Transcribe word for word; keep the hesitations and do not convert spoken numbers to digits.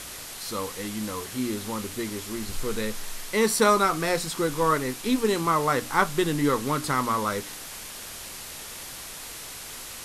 So, and you know, he is one of the biggest reasons for that. And selling out Madison Square Garden. And even in my life, I've been in New York one time in my life.